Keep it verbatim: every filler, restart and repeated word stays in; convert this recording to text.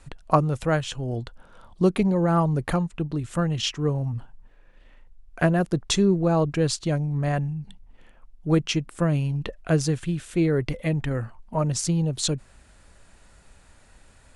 on the threshold, looking around the comfortably furnished room, and at the two well-dressed young men which it framed, as if he feared to enter on a scene of such